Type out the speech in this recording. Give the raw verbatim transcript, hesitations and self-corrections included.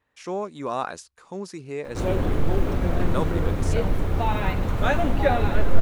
Sure, you are as cozy here as you. Nobody but yourself. It's fine. I don't care.